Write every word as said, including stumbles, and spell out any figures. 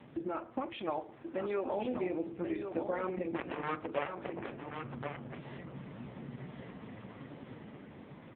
is not functional, then you'll only be able to produce the brown pigment.